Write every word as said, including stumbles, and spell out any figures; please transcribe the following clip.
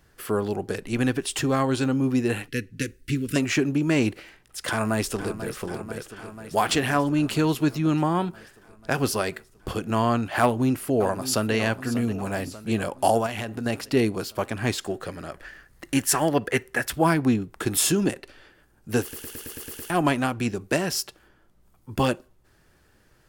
for a little bit, even if it's two hours in a movie that that, that people think shouldn't be made. It's kind of nice to live there for a little bit. Watching Halloween Kills with you and Mom, that was like putting on Halloween four on a Sunday afternoon when I, you know, all I had the next day was fucking high school coming up. It's all a, it, that's why we consume it. The now might not be the best, but